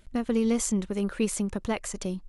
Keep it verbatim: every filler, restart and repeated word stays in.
Beverly listened with increasing perplexity.